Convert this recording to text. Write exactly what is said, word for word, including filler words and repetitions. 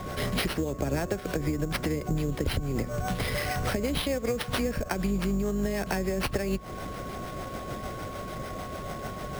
Число аппаратов в ведомстве не уточнили. Входящая в Ростех объединенная авиастроительная